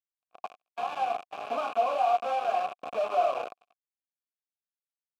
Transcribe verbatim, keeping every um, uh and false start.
Come on, go.